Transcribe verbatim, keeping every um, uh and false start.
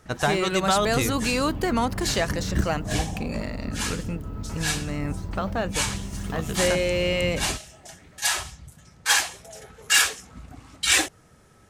עדיין לא דיברתי. משבר זוגיות מאוד קשה אחרי שחלמתי, כי אם סיפרת על זה. אז...